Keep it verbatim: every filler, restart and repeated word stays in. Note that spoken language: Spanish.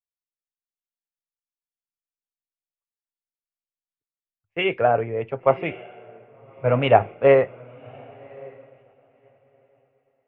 Sí, claro, y de hecho fue así. Pero mira, eh,